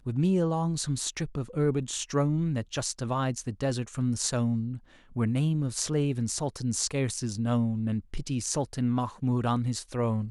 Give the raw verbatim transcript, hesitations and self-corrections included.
with me along some strip of herbage strown that just divides the desert from the sown, where name of slave and sultan scarce is known, and pity Sultan Mahmud on his throne.